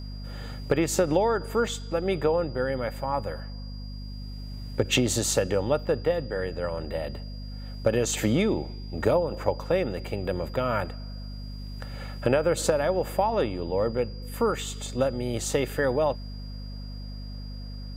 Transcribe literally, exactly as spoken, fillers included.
But he said, Lord, first let me go and bury my father. But Jesus said to him, let the dead bury their own dead. But as for you, go and proclaim the kingdom of God. Another said, I will follow you, Lord, but first let me say farewell